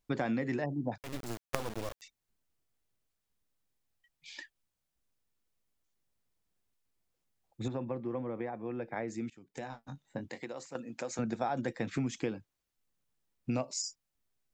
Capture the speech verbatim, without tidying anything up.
بتاع النادي الاهلي محتاج يتظبط دلوقتي. خصوصا برضو رامي ربيعه بيقول لك عايز يمشي وبتاع، فانت كده اصلا انت اصلا الدفاع عندك كان فيه مشكله، نقص.